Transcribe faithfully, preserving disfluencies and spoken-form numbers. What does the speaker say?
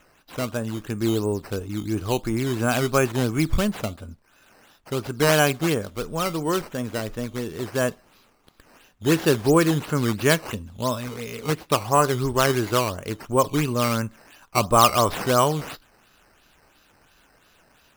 something you could be able to, you, you'd hope you use. Not everybody's going to reprint something. So it's a bad idea. But one of the worst things, I think, is, is that this avoidance from rejection, well, it's the heart of who writers are. It's what we learn about ourselves